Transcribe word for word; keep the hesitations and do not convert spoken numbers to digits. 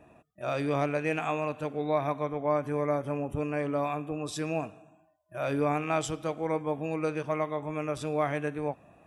يا أيها الذين آمنوا اتقوا الله حق تقاته ولا تموتن إلا وأنتم مسلمون يا أيها الناس اتقوا ربكم الذي خلقكم من نفس واحدة